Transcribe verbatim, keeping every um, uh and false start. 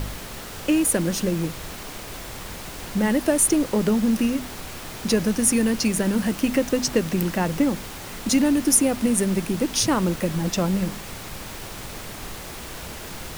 ਇਹ ਸਮਝ ਲਈਏ, ਮੈਨੀਫੈਸਟਿੰਗ ਉਦੋਂ ਹੁੰਦੀ ਹੈ ਜਦੋਂ ਤੁਸੀਂ ਉਹਨਾਂ ਚੀਜ਼ਾਂ ਨੂੰ ਹਕੀਕਤ ਵਿੱਚ ਤਬਦੀਲ ਕਰਦੇ ਹੋ ਜਿਨ੍ਹਾਂ ਨੂੰ ਤੁਸੀਂ ਆਪਣੀ ਜ਼ਿੰਦਗੀ ਵਿੱਚ ਸ਼ਾਮਲ ਕਰਨਾ ਚਾਹੁੰਦੇ ਹੋ।